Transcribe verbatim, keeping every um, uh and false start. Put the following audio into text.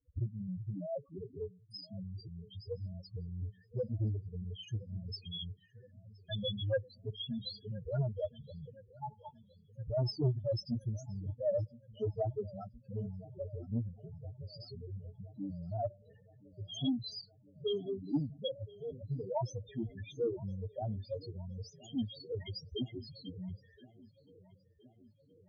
And then you have the Chiefs in a ground up and then the ground up. That's still the best defense in the N F L. Joe Flacco's not playing like they needed to. That's necessarily confusing enough. The Chiefs, they were lead there. I think they lost like two or three straight, and they found themselves around the Chiefs or just the Patriots, excuse me.